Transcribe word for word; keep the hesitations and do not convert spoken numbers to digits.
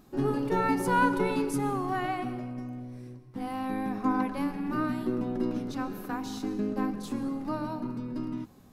Who drives our dreams away? Their heart and mind shall fashion that true world.